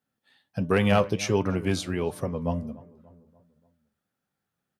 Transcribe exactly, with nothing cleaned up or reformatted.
and bring out the children of Israel from among them.